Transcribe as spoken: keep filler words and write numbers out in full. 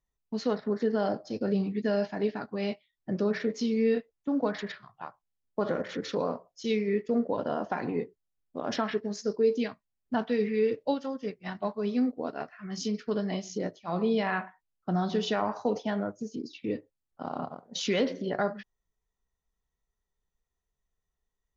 我所熟知的这个领域的法律法规，很多是基于中国市场的，或者是说基于中国的法律和上市公司的规定。那对于欧洲这边，包括英国的，他们新出的那些条例啊，可能就需要后天的自己去呃学习，而不是